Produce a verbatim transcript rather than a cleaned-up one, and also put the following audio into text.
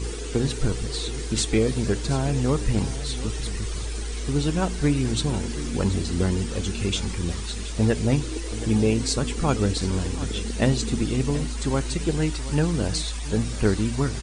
For this purpose, he spared neither time nor pains with his pupil. He was about three years old when his learned education commenced, and at length he made such progress in language as to be able to articulate no less than thirty words.